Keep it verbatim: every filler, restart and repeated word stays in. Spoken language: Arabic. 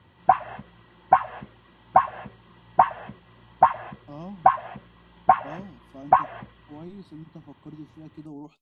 اه اه فانت كويس ان انت فكرت فيها كده ورحت